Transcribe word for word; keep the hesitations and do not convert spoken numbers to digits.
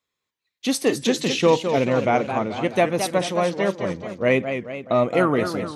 Just to just, just to show up at an aerobatic contest, you have to have a specialized airplane, right? Um, air racing.